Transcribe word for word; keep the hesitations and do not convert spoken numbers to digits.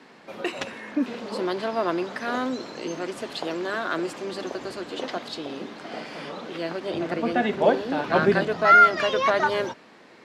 Že manželova maminka je velice příjemná a myslím, že do této soutěže patří. Je hodně inteligentní a každopádně, každopádně